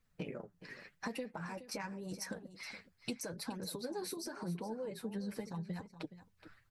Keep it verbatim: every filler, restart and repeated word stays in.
内容，它就会把它加密成一整串的数字，这个数字很多位数，就是非常非常多。